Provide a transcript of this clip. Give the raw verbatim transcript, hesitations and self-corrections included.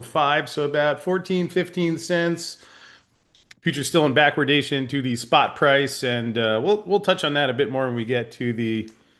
five, so about fourteen, fifteen cents. Future's still in backwardation to the spot price, and uh, we'll we'll touch on that a bit more when we get to the